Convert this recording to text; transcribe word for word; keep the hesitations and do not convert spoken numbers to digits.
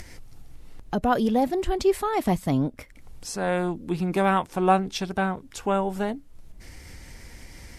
About eleven twenty-five, I think. So we can go out for lunch at about twelve then?